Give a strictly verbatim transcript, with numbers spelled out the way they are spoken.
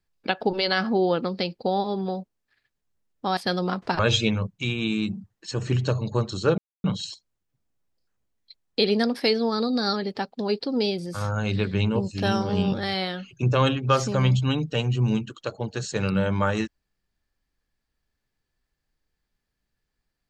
Para comer na rua, não tem como. Ó, sendo uma pá. Imagino. E seu filho tá com quantos anos? Ele ainda não fez um ano, não. Ele tá com oito meses. Ah, ele é bem novinho Então, ainda. é, Então ele sim. basicamente não entende muito o que está acontecendo, né? Mas